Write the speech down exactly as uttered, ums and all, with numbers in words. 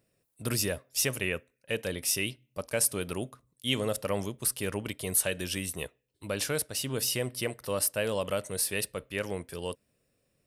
Друзья, всем привет! Это Алексей, подкаст «Твой друг», и вы на втором выпуске рубрики «Инсайды жизни». Большое спасибо всем тем, кто оставил обратную связь по первому пилоту.